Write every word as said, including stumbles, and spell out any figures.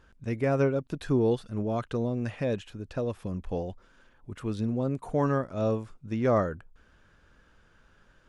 They gathered up the tools and walked along the hedge to the telephone pole, which was in one corner of the yard.